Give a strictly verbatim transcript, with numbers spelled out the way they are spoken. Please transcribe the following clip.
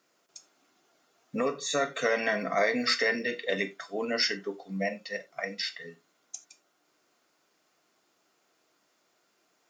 Nutzer können eigenständig elektronische Dokumente einstellen.